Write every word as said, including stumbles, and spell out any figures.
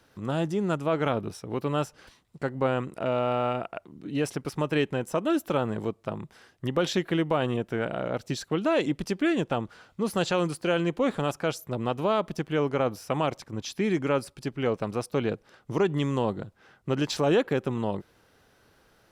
на один-два на градуса. Вот у нас как бы, э, если посмотреть на это с одной стороны, вот там небольшие колебания это арктического льда и потепление там, ну, с начала индустриальной эпохи у нас, кажется, там на два потеплело градуса, сама Арктика на четыре градуса потеплела там за сто лет. Вроде немного, но для человека это много.